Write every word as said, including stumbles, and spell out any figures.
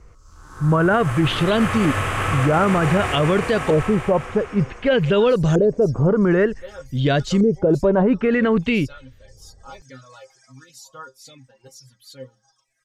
मला विश्रांती या माझ्या आवडत्या कॉफी शॉपच्या इतक्या जवळ भाड्याचं घर मिळेल याची मी कल्पनाही केली नव्हती.